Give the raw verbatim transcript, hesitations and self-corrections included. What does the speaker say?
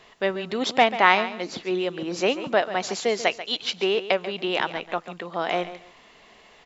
When we do spend time, it's really amazing. But my sister is like each day, every day, I'm like talking to her, and